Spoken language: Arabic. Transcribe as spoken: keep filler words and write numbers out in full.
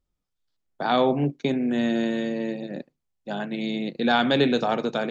أو ممكن آه، يعني الأعمال اللي اتعرضت عليه